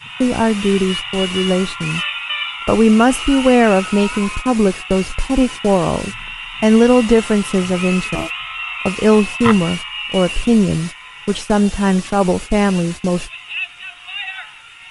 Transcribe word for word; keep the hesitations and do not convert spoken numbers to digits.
our duties toward relations, but we must beware of making public those petty quarrels and little differences of interest, of ill humor or opinion, which sometimes trouble families most